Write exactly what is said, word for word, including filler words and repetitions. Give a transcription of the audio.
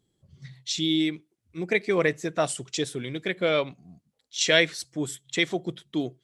Și nu cred că e o rețetă a succesului. Nu cred că ce ai spus, ce ai făcut tu